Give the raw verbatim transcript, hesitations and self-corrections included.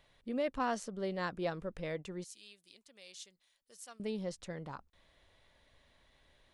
You may possibly not be unprepared to receive the intimation that something has turned up.